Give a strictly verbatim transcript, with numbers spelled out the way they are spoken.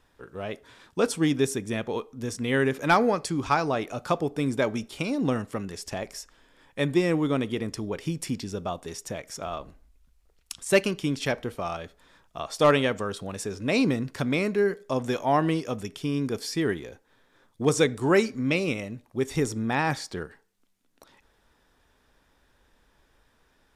right? Let's read this example, this narrative, and I want to highlight a couple things that we can learn from this text, and then we're going to get into what he teaches about this text. Um, Second Kings chapter five, uh, starting at verse one, it says, Naaman, commander of the army of the king of Syria, was a great man with his master.